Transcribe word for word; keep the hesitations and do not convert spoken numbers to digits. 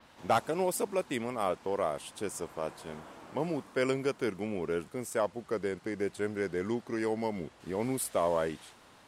Dacă nu o să plătim în alt oraș, ce să facem? Mă mut pe lângă Târgu Mureș. Când se apucă de întâi decembrie de lucru, eu mă mut. Eu nu stau aici.